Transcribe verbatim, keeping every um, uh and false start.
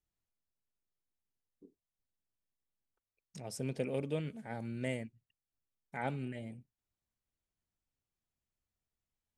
عاصمة الأردن عمان. عمان.